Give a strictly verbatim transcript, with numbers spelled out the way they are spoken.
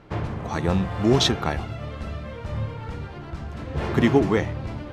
과연 무엇일까요? 그리고 왜